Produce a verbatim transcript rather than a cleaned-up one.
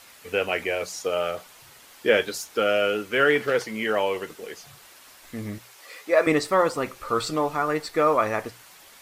of them, I guess. Uh, yeah, just uh, very interesting year all over the place. Mm-hmm. Yeah, I mean, as far as like personal highlights go, I have to